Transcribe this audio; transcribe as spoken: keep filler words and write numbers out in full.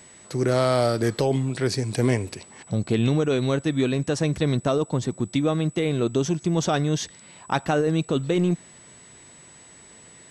de Tom recientemente. Aunque el número de muertes violentas ha incrementado consecutivamente en los dos últimos años, académicos ven